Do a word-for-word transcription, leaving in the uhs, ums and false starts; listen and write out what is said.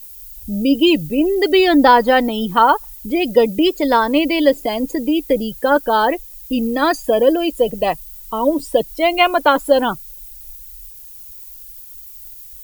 मिगी बिंद बी अंदाजा नेईं हा जे गड्डी चलाने दे लसैंस दी तरीकाकार इन्ना सरल होई सकदा ऐ। अऊं सच्चैं गै मतासर आं!